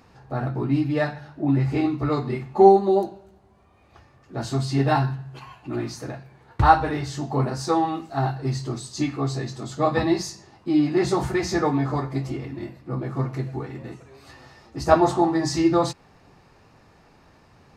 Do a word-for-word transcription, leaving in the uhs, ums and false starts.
Para Bolivia, un ejemplo de cómo la sociedad nuestra abre su corazón a estos chicos, a estos jóvenes, y les ofrece lo mejor que tiene, lo mejor que puede. Estamos convencidos